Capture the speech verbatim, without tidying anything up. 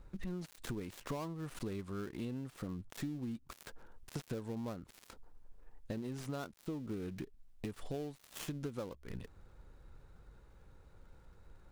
appeals to a stronger flavor in from two weeks to several months, and is not so good if holes should develop in it.